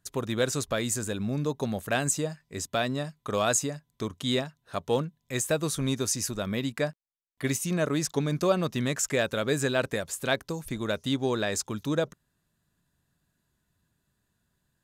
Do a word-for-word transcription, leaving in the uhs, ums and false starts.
por diversos países del mundo como Francia, España, Croacia, Turquía, Japón, Estados Unidos y Sudamérica, Cristina Ruiz comentó a Notimex que a través del arte abstracto, figurativo o la escultura